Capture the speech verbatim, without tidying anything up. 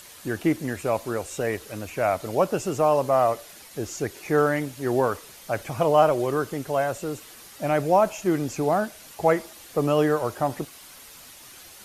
you're keeping yourself real safe in the shop. And what this is all about is securing your work. I've taught a lot of woodworking classes, and I've watched students who aren't quite familiar or comfortable